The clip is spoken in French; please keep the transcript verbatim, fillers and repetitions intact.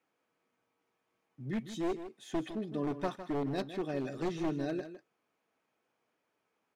Buthiers se trouve dans le parc naturel régional